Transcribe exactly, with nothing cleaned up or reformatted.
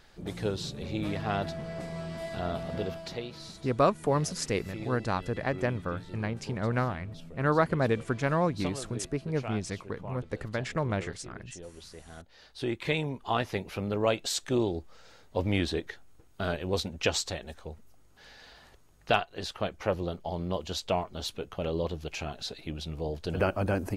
Because he had uh, a bit of taste. The above forms of statement were adopted at Denver in nineteen oh nine and are recommended for general use when speaking of music written with the conventional measure signs. So he came, I think, from the right school of music. Uh, it wasn't just technical. That is quite prevalent on not just Darkness, but quite a lot of the tracks that he was involved in. I don't, I don't think